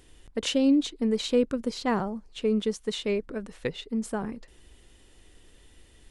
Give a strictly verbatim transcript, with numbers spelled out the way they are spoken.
A change in the shape of the shell changes the shape of the fish inside.